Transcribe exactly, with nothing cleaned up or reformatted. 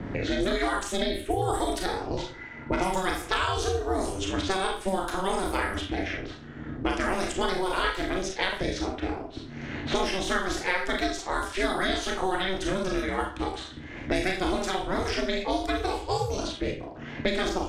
In New York City, four hotels with over a thousand rooms were set up for coronavirus patients, but there are only twenty-one occupants at these hotels. Social service advocates are furious, according to the New York Post. They think the hotel room should be open to homeless people because the